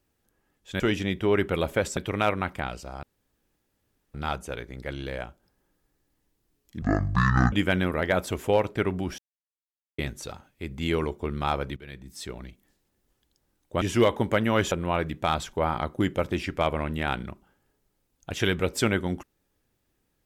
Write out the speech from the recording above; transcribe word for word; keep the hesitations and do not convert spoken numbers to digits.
I suoi genitori per la festa ritornarono a casa, a Nazareth in Galilea. Il bambino divenne un ragazzo forte e robusto e Dio lo colmava di benedizioni. Quando Gesù accompagnò il annuale di Pasqua a cui partecipavano ogni anno, la celebrazione concluse